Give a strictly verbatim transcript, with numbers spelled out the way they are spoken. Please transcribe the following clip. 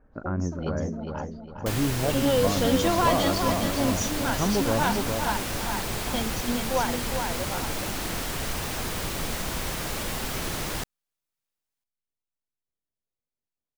on his way. But he had to run. 神去化就是很轻嘛，很快，很轻怪怪的吧。